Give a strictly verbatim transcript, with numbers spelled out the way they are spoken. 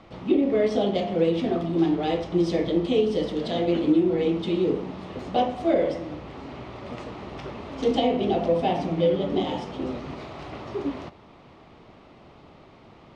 Universal Declaration of Human Rights in certain cases, which I will enumerate to you. But first, since I have been a professor, then let me ask you,